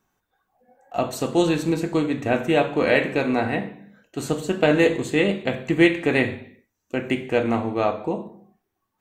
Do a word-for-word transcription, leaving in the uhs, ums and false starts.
अब सपोज इसमें से कोई विद्यार्थी आपको ऐड करना है तो सबसे पहले उसे एक्टिवेट करें पर टिक करना होगा आपको।